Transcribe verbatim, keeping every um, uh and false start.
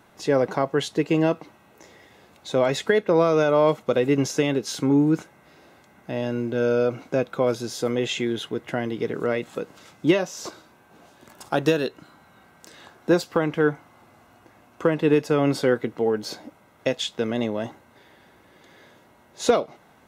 See how the copper's sticking up? So I scraped a lot of that off, but I didn't sand it smooth, and uh, that causes some issues with trying to get it right. But yes, I did it. This printer printed its own circuit boards, etched them anyway. So